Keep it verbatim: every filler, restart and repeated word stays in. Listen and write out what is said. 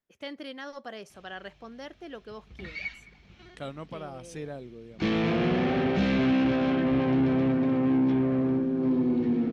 está entrenado para eso, para responderte lo que vos quieras. Claro, no para eh... hacer algo, digamos.